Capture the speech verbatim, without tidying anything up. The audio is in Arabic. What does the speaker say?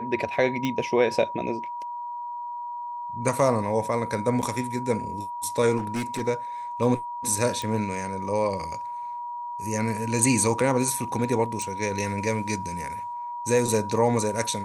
دي كانت حاجة جديدة شوية ساعة ما نزل. ده فعلا، هو فعلا كان دمه خفيف جدا وستايله جديد كده، لو ما تزهقش منه يعني، اللي هو يعني لذيذ. هو كريم عبد العزيز في الكوميديا برضه شغال يعني، جامد جدا يعني، زيه زي الدراما زي الاكشن.